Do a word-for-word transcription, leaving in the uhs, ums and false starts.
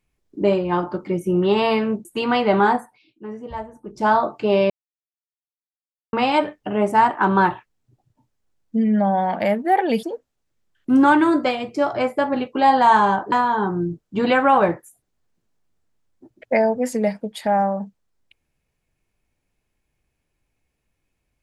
de autocrecimiento, estima y demás. No sé si la has escuchado, que es comer, rezar, amar. No, ¿es de religión? No, no, de hecho, esta película la, la um, Julia Roberts. Creo que sí la he escuchado.